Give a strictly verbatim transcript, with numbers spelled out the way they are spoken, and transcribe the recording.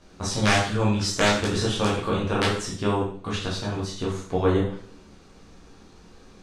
vlastně nějakého místa, kde by se člověk jako introvert cítil jako šťastně nebo cítil v pohodě.